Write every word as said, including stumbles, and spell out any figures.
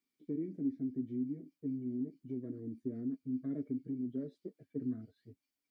L'esperienza di Sant'Egidio, ognuno, giovane o anziano, impara che il primo gesto è fermarsi.